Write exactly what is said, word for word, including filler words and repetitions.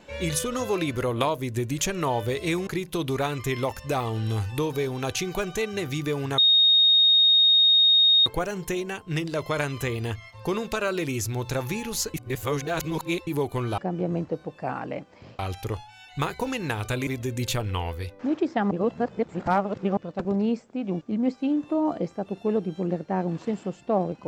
Il suo nuovo libro, Lovid diciannove, è un scritto durante il lockdown, dove una cinquantenne vive una quarantena nella quarantena, con un parallelismo tra virus e fascismo con la cambiamento epocale. Altro. Ma com'è nata Lovid diciannove? Noi ci siamo protagonisti di un... Il mio istinto è stato quello di voler dare un senso storico